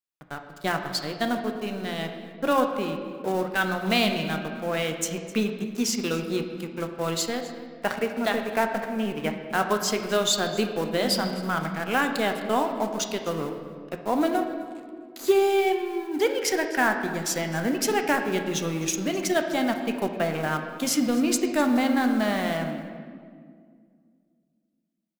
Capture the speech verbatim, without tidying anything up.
που διάβασα ήταν από την ε, πρώτη οργανωμένη, να το πω έτσι, ποιητική συλλογή που κυκλοφόρησε. Τα χρήσιμα ποιητικά παιχνίδια. Από τις εκδόσεις Αντίποδες, αν θυμάμαι καλά, και αυτό, όπως και το επόμενο. Και δεν ήξερα κάτι για σένα, δεν ήξερα κάτι για τη ζωή σου, δεν ήξερα ποια είναι αυτή η κοπέλα. Και συντονίστηκα με έναν... Ε,